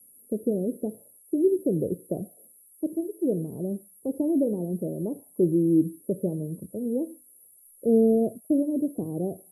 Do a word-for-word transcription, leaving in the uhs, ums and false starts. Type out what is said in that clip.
perché noi sta, quindi dice il detto, facciamoci del male, facciamo del male anche a Emma, così sappiamo in compagnia, e proviamo a giocare,